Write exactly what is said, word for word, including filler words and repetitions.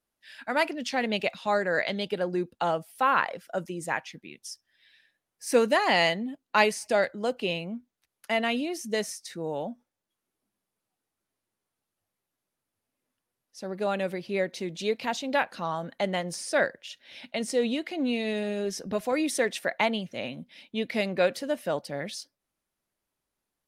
Or am I going to try to make it harder and make it a loop of five of these attributes? So then I start looking, and I use this tool. So we're going over here to geocaching dot com and then search. And so you can use, before you search for anything, you can go to the filters.